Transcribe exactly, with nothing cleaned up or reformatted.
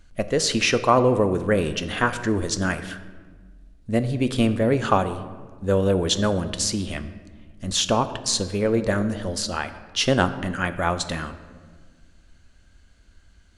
At this he shook all over with rage and half drew his knife. Then he became very haughty, though there was no one to see him, and stalked severely down the hillside, chin up and eyebrows down.